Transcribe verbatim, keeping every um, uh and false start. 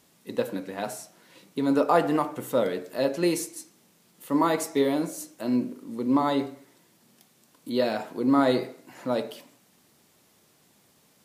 It definitely has. Even though I do not prefer it, at least from my experience and with my, yeah, with my, like,